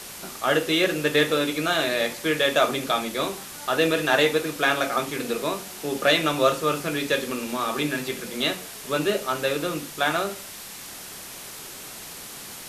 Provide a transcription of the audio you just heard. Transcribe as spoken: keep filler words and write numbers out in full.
அடுத்த இயர் இந்த டேட் வரைக்கும் தான் எக்ஸ்பைரி டேட் அப்படின்னு காமிக்கும். அதே மாதிரி நிறைய பேருக்கு பிளானில் காமிச்சிட்டு இருந்திருக்கும். இப்போ ப்ரைம் நம்ம வருஷம் வருஷம் ரீசார்ஜ் பண்ணணுமா அப்படின்னு நினச்சிட்டு இருப்பீங்க. வந்து அந்த விதம் பிளானை